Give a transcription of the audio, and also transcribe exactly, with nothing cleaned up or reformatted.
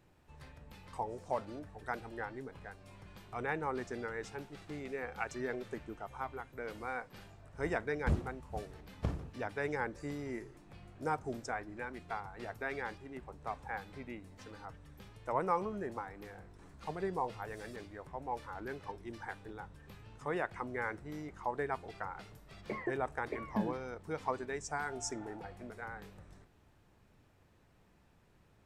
ของผลของการทำงานนี่เหมือนกันเอาแน่นอนเลยเจเนอเรชันพี่ๆเนี่ยอาจจะยังติดอยู่กับภาพลักษณ์เดิมว่าเฮ้ยอยากได้งานที่มั่นคงอยากได้งานที่น่าภูมิใจมีหน้ามีตาอยากได้งานที่มีผลตอบแทนที่ดีใช่ไหมครับแต่ว่าน้องรุ่นใหม่ๆเนี่ยเขาไม่ได้มองหาอย่างนั้นอย่างเดียวเขามองหาเรื่องของ impact เป็นหลักเขาอยากทำงานที่เขาได้รับโอกาสได้รับการ empower เพื่อเขาจะได้สร้างสิ่งใหม่ๆขึ้นมาได้